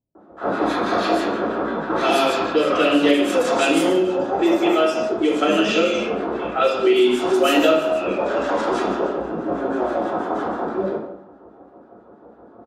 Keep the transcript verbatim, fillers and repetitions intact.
Uh, Doctor Njay, can you please give us your final shot as we wind up?